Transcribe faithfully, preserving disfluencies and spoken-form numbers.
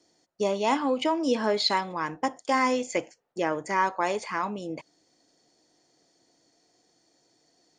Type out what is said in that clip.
爺爺好鍾意去上環畢街食油炸鬼炒麵條